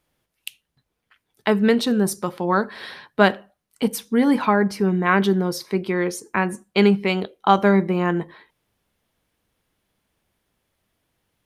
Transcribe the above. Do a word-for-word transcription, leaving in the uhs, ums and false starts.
I've mentioned this before, but it's really hard to imagine those figures as anything other than